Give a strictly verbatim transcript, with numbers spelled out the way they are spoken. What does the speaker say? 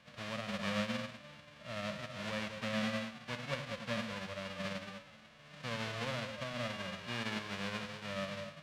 for what I'm doing. Uh, it's way thin, way, way too thin for what I'm doing. So what I thought I would do is uh,